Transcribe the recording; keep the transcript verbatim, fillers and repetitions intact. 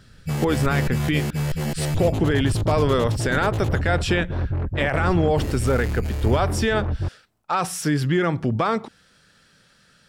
кой знае какви скокове или спадове в цената, така че е рано още за рекапитулация. Аз се избирам по банк.